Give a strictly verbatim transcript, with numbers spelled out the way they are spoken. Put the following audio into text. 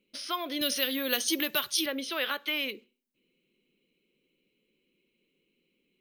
Sans Dino sérieux, la cible est partie, la mission est ratée.